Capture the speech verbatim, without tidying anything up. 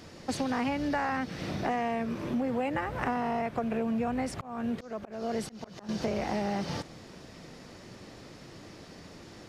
Es una agenda eh, muy buena, eh, con reuniones con turoperadores importantes. Eh.